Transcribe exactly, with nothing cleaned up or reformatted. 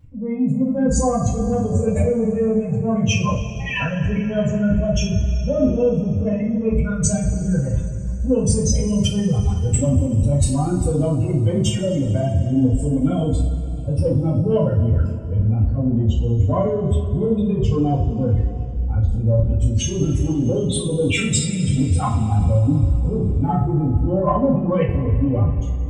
Range with their sights for levels they fill the building's body shot, and putting out on their clutching, one level frame will contact the unit. Roll six eight one three up. There's one from the text line says I'm doing base training back in the full of nose. I take enough water here. They did not cover the exposed wires, nor did they turn off the breaker. I stood up the two children from the road so the electricity to the top of my bone. Oh, knocked me to the floor. I went away for a few hours.